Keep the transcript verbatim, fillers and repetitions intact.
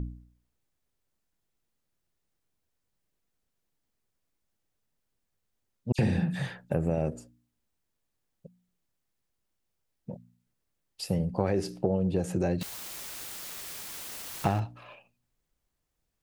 Exato. Sim, corresponde à cidade. Ah,